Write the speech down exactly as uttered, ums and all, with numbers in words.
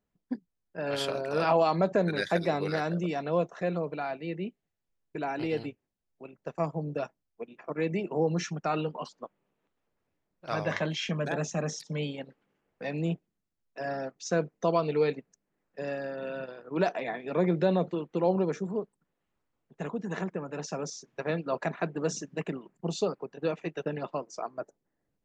ما شاء آه لا، الله. هو عامة ربنا الحاج يخليه عن- لك يا عندي رب. يعني، هو تخيل هو بالعقلية دي، بالعقلية م-م. دي والتفهم ده والحرية دي، هو مش متعلم أصلا، ما اه. دخلش لا. مدرسة رسميا، فاهمني؟ آه بسبب طبعا الوالد. آه ولا يعني الراجل ده أنا طول طول عمري بشوفه، أنت لو كنت دخلت مدرسة بس، أنت فاهم، لو كان حد بس اداك الفرصة كنت هتبقى في حتة تانية خالص عامة.